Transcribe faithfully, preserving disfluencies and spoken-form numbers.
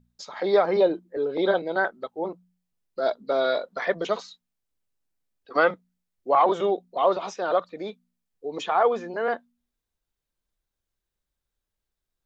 صحيه هي الغيره، ان انا بكون ب... ب... بحب شخص، تمام، وعاوزه وعاوز احسن علاقتي بيه، ومش عاوز ان انا